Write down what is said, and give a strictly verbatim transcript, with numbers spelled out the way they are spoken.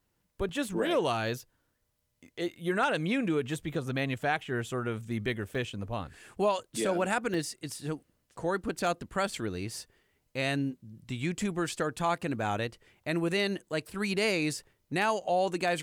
But just right. realize it, you're not immune to it just because the manufacturer is sort of the bigger fish in the pond. Well, yeah. so what happened is it's so Corey puts out the press release, and the YouTubers start talking about it, and within like three days, now all the guys